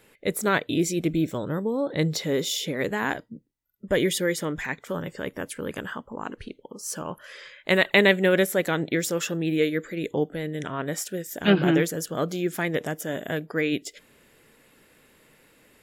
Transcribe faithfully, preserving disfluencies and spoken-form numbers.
it's not easy to be vulnerable and to share that, but your story is so impactful, and I feel like that's really going to help a lot of people. So, and and I've noticed, like, on your social media, you're pretty open and honest with um, mm-hmm. others as well. Do you find that that's a, a great